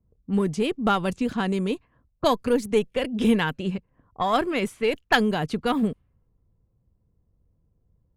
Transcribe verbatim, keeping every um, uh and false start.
مجھے باورچی خانے میں کاکروچ دیکھ کر گھن آتی ہے اور میں اس سے تنگ آ چکا ہوں۔